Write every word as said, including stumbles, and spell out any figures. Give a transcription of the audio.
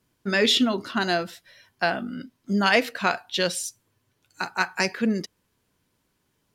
emotional kind of um, knife cut. Just I, I couldn't.